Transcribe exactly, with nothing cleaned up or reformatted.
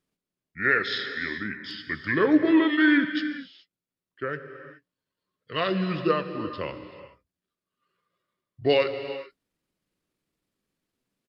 Yes, the elites. The global elite! Okay? And I used that for a time. But